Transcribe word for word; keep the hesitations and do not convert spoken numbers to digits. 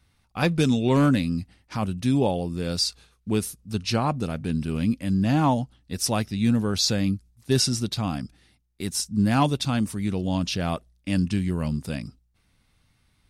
I've been learning how to do all of this with the job that I've been doing, and now it's like the universe saying, this is the time. It's now the time for you to launch out and do your own thing.